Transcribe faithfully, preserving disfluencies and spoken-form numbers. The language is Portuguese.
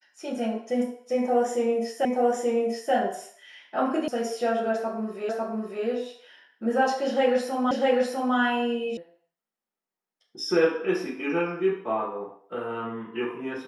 Sim, tem tem tem estado a ser interessa estado a ser interessante. É um bocadinho, não sei se já jogaste alguma vez alguma vez, mas acho que as regras são mais as regras são mais Certo, é assim, eu já joguei pádel, hum, eu conheço